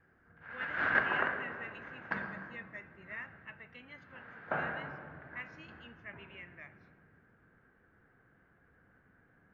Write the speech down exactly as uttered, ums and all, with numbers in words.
Pueden variar desde edificios de cierta entidad a pequeñas construcciones casi infraviviendas.